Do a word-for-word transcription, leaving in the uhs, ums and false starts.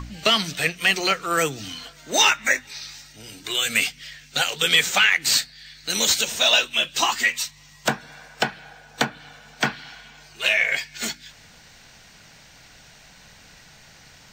bump in the middle of the room. What? But... Oh, blimey, that'll be me fags. They must have fell out my pocket. There.